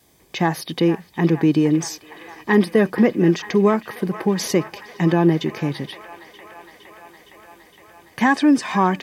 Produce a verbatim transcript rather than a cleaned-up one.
chastity and obedience, and their commitment to work for the poor, sick and uneducated. Catherine's heart